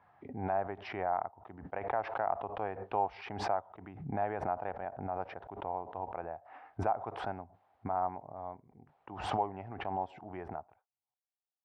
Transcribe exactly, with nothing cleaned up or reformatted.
najväčšia ako keby prekážka a toto je to, s čím sa ako keby najviac natriepia na začiatku toho, toho predaja. Za akú cenu mám uh, tú svoju nehnuteľnosť uviesť na trh.